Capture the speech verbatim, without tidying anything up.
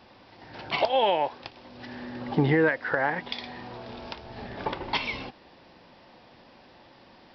Oh! Can you hear that crack?